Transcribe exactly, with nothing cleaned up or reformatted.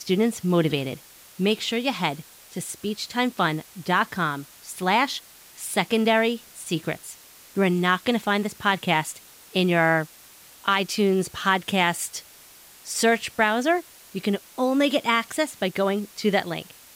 students motivated. Make sure you head to speechtimefun.com slash secondary secrets. You are not going to find this podcast in your iTunes podcast search browser. You can only get access by going to that link.